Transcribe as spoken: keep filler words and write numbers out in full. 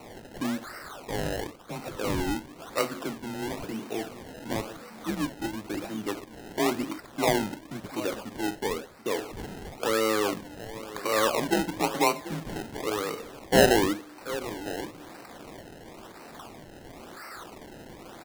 as a continuation of Marx's previous presentation that already explained each production profile. So, um, uh, I'm going to talk about each uh, errors